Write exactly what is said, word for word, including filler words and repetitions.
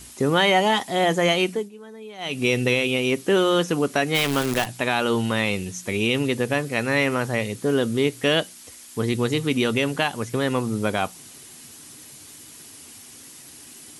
Cuma ya Kak, eh, saya itu gimana ya, genrenya itu sebutannya emang nggak terlalu mainstream gitu kan, karena emang saya itu lebih ke musik-musik video game Kak, meskipun emang beberapa